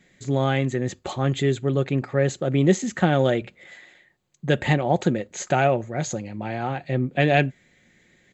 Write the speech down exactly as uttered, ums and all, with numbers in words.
lines and his punches were looking crisp. I mean, this is kind of like the penultimate style of wrestling in my eye. And, and, and